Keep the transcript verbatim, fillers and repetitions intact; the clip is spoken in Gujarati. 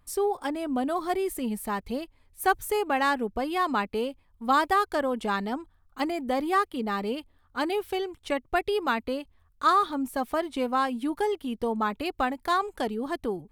સુ અને મનોહરી સિંહ સાથે 'સબસે બડા રૂપૈયા' માટે 'વાદા કરો જાનમ' અને 'દરિયા કિનારે' અને ફિલ્મ 'ચટપટી' માટે 'આ હમસફર' જેવા યુગલ ગીતો માટે પણ કામ કર્યું હતું.